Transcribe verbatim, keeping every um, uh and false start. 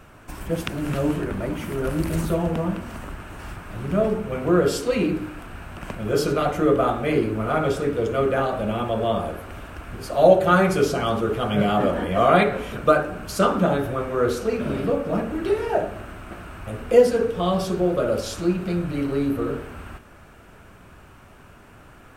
Just lean over to make sure everything's all right. And you know, when we're asleep, and this is not true about me, when I'm asleep, there's no doubt that I'm alive. It's all kinds of sounds are coming out of me, all right? But sometimes when we're asleep, we look like we're dead. And is it possible that a sleeping believer